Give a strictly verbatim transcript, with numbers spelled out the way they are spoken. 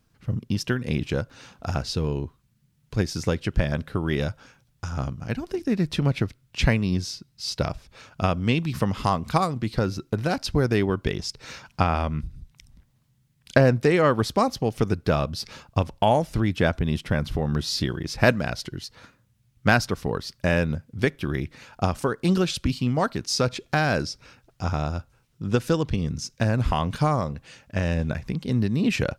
from Eastern Asia. Uh, so places like Japan, Korea. Um, I don't think they did too much of Chinese stuff. Uh, maybe from Hong Kong, because that's where they were based. Um, and they are responsible for the dubs of all three Japanese Transformers series, Headmasters, Master Force, and Victory, uh, for English-speaking markets such as uh, the Philippines and Hong Kong, and I think Indonesia.